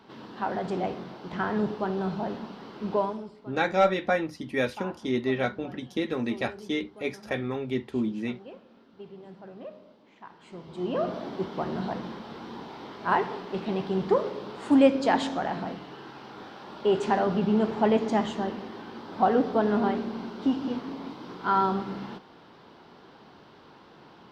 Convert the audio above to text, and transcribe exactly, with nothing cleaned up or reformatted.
Haoda jelaয় ধান উৎপন্ন হয়, গম উৎপন্ন। N'aggravez pas une situation qui est déjà compliquée dans des quartiers extrêmement ghettoisés. বিভিন্ন ধরনের শাকসবজিও উৎপন্ন হয়। আর এখানে কিন্তু ফুলের চাষ করা হয়, এছাড়াও বিভিন্ন ফলের চাষ হয়, ফল উৎপন্ন হয়। কী কী? আম,